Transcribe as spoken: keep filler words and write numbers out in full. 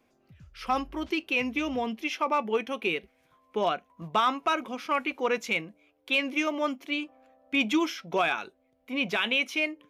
সম্প্রতি কেন্দ্রীয় মন্ত্রিসভা বৈঠকের পর বাম্পার ঘোষণাটি করেছেন কেন্দ্রীয় মন্ত্রী পীযূষ গোয়াল। তিনি জানিয়েছেন